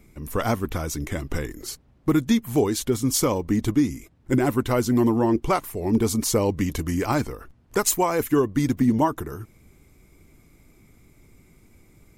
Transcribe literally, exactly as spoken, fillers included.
for advertising campaigns. But a deep voice doesn't sell B two B, and advertising on the wrong platform doesn't sell B two B either. That's why if you're a B two B marketer,